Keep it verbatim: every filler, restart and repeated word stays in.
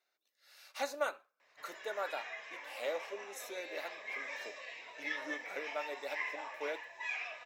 하지만 그때마다 이 대홍수에 대한 공포, 인류 멸망에 대한 공포에